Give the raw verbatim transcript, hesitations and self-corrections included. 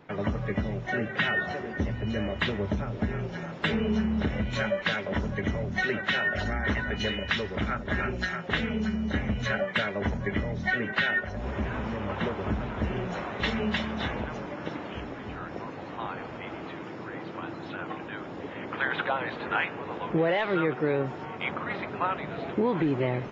I got what they call free collar, and then my flow is power. Chop dollar, what they call free collar, and then my flow is power. Chop dollar, what they call free collar, and then my flow is power. High of eighty-two degrees by this afternoon. Clear skies tonight with a low. Whatever your groove. Increasing cloudiness. We'll be there.